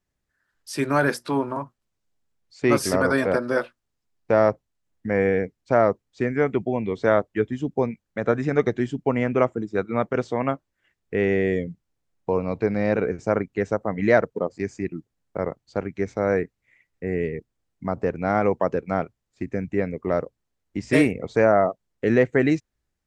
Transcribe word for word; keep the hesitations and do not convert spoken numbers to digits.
si no eres tú, ¿no? No Sí, sé si me claro, o doy a sea, o entender. sea, me, o sea, sí entiendo tu punto, o sea, yo estoy supon, me estás diciendo que estoy suponiendo la felicidad de una persona eh, por no tener esa riqueza familiar, por así decirlo, esa, esa riqueza de, eh, maternal o paternal, sí te entiendo, claro. Y Eh, sí, o sea, él es feliz